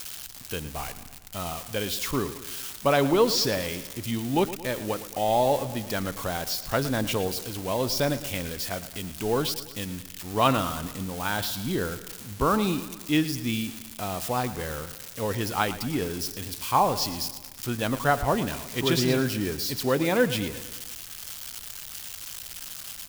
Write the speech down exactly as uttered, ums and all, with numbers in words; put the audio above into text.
than Biden. Uh, that is true. But I will say, if you look at what all of the Democrats, presidentials as well as Senate candidates, have endorsed and run on in the last year, Bernie is the uh, flag bearer, or his ideas and his policies for the Democrat Party now. It's where just, the energy is. It's where the energy is.